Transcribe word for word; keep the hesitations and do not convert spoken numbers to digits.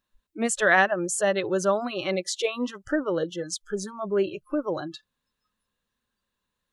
Mister Adams said it was only an exchange of privileges, presumably equivalent.